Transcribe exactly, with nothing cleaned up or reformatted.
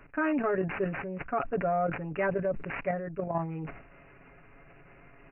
Kind-hearted citizens caught the dogs and gathered up the scattered belongings.